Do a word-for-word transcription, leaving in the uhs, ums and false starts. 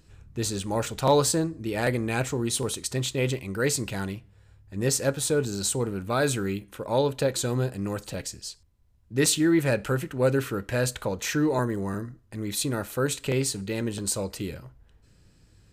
This is Marshall Tollison, the Ag and Natural Resource Extension Agent in Grayson County, and this episode is a sort of advisory for all of Texoma and North Texas. This year we've had perfect weather for a pest called true armyworm, and we've seen our first case of damage in Saltillo.